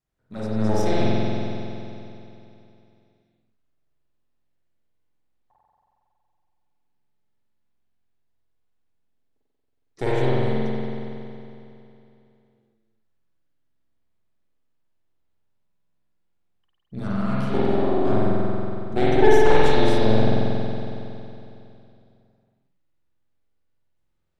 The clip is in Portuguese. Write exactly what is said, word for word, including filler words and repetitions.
Mais ou menos assim? Tranquilamente. Não, que legal, cara. Bem interessante isso, né?